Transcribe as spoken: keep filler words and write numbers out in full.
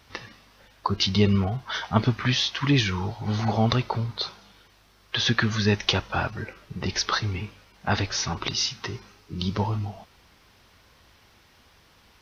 quotidiennement, un peu plus tous les jours, vous vous rendrez compte de ce que vous êtes capable d'exprimer avec simplicité, librement.